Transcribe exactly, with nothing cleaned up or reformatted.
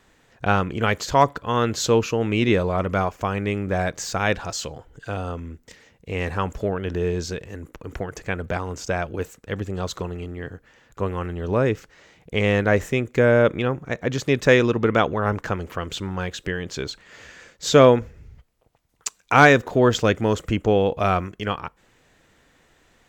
Um, you know, I talk on social media a lot about finding that side hustle um, and how important it is, and important to kind of balance that with everything else going in your going on in your life. And I think, uh, you know, I, I just need to tell you a little bit about where I'm coming from, some of my experiences. So I, of course, like most people, um, you know, I,